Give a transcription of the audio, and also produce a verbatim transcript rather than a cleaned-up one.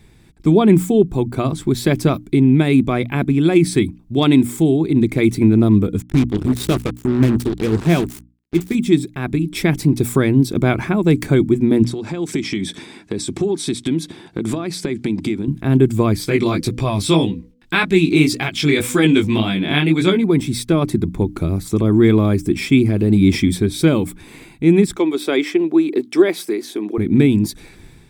The One in Four podcast was set up in May by Abby Lacey, one in four indicating the number of people who suffer from mental ill health. It features Abby chatting to friends about how they cope with mental health issues, their support systems, advice they've been given, and advice they'd like to pass on. Abby is actually a friend of mine, and it was only when she started the podcast that I realised that she had any issues herself. In this conversation, we address this and what it means.